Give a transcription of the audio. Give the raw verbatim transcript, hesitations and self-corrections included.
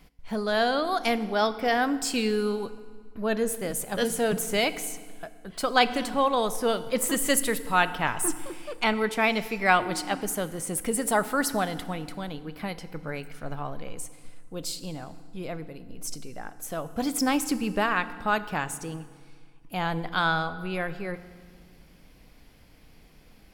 Hello and welcome to, what is this, episode six? To, like the total, so it's the Sisters Podcast. And we're trying to figure out which episode this is because it's our first one in twenty twenty. We kind of took a break for the holidays, which, you know, you, everybody needs to do that. So, but it's nice to be back podcasting, and uh, we are here